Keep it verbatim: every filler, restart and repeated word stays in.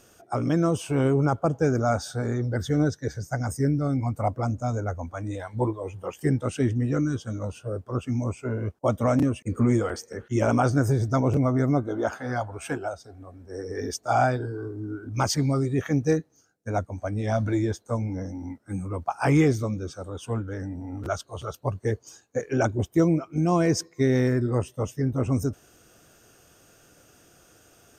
al menos eh, una parte de las eh, inversiones que se están haciendo en contraplanta de la compañía en Burgos, doscientos seis millones en los eh, próximos eh, cuatro años, incluido este. Y además necesitamos un gobierno que viaje a Bruselas, en donde está el máximo dirigente de la compañía Bridgestone en, en Europa. Ahí es donde se resuelven las cosas, porque eh, la cuestión no es que los doscientos once